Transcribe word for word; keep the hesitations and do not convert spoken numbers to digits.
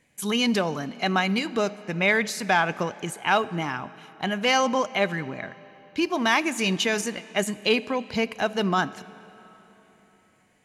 It's Lian Dolan, and my new book, The Marriage Sabbatical, is out now and available everywhere. People magazine chose it as an April pick of the month.